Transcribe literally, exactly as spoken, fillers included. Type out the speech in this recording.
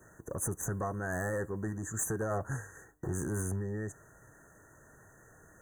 a co třeba ne, jakoby když už teda zmiňuješ